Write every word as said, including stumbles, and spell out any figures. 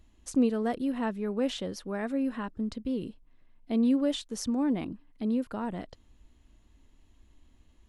asked me to let you have your wishes wherever you happen to be, and you wished this morning, and you've got it.